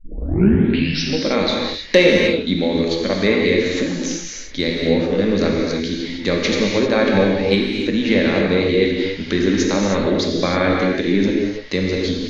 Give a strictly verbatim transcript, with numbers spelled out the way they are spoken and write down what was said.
bicho no braço. Tem imóveis para B R F Foods, que é imóvel, né, meus amigos, aqui de altíssima qualidade, imóvel refrigerado, B R F, empresa listada na bolsa, baita empresa. Temos aqui